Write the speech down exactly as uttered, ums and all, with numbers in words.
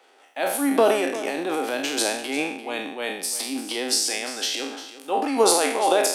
everybody at the end of Avengers Endgame, when, when Steve gives Sam the shield, nobody was like, oh, that's